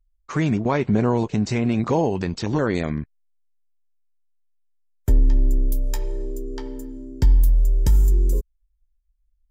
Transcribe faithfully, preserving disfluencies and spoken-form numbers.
Creamy white mineral containing gold and tellurium.